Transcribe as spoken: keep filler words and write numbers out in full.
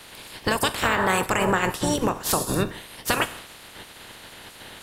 แล้วก็ทานในปริมาณที่เหมาะสมสำหรับ